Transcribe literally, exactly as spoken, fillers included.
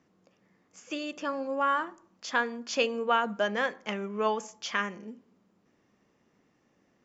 See Tiong Wah, Chan Cheng Wah Bernard and Rose Chan